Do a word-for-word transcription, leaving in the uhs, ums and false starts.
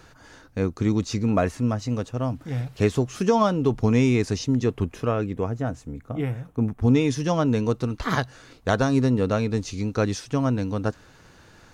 그리고 지금 말씀하신 것처럼 예. 계속 수정안도 본회의에서 심지어 도출하기도 하지 않습니까? 예. 그럼 본회의 수정안 낸 것들은 다 야당이든 여당이든 지금까지 수정안 낸 건 다